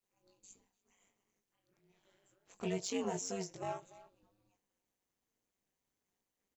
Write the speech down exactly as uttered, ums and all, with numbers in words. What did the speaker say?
включи лосось два